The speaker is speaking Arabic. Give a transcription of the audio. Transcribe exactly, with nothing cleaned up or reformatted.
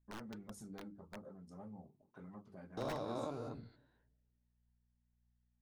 بحب الناس اللي هي اللي كانت بادئه من زمان والكلمات بتاعتها اه حلوه. اه